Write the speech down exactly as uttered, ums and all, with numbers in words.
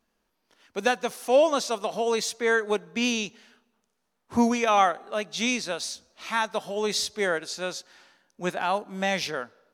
But that the fullness of the Holy Spirit would be who we are. Like Jesus had the Holy Spirit, it says, without measure.